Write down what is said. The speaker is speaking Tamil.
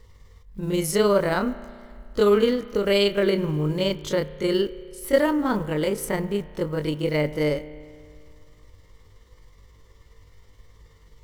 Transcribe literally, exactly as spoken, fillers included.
மிசோரம் தொழில்துறைகளின் முன்னேற்றத்தில் சிரமங்களை சந்தித்து வருகிறது.